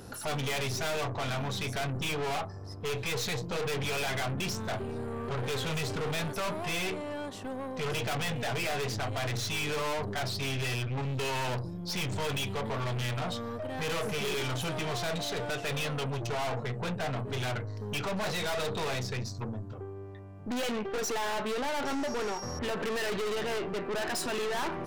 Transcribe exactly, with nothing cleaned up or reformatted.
familiarizados con la música antigua, eh, ¿qué es esto de viola gambista? Porque es un instrumento que teóricamente había desaparecido casi del mundo sinfónico, por lo menos, pero que en los últimos años está teniendo mucho auge. Cuéntanos, Pilar, ¿y cómo has llegado tú a ese instrumento? Bien, pues la viola da gamba, bueno, lo primero, yo llegué de pura casualidad